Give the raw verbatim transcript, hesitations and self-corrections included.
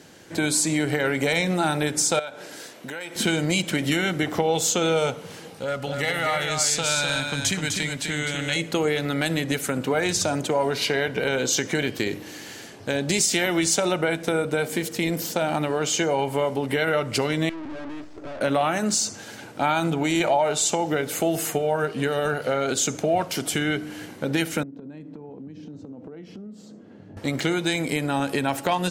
To see you here again, and it's uh, great to meet with you because uh, uh, Bulgaria is uh, contributing to NATO in many different ways and to our shared uh, security. Uh, this year we celebrate uh, the fifteenth anniversary of uh, Bulgaria joining the alliance, and we are so grateful for your uh, support to uh, different NATO missions and operations, including in uh, in Afghanistan.